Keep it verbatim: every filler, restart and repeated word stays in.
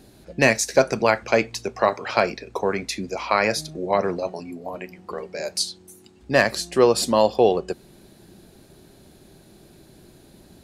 Next, cut the black pipe to the proper height according to the highest water level you want in your grow beds. Next, drill a small hole at the